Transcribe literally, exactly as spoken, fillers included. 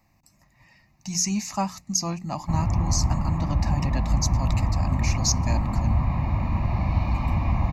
Die Seefrachten sollten auch nahtlos an andere Teile der Transportkette angeschlossen werden können.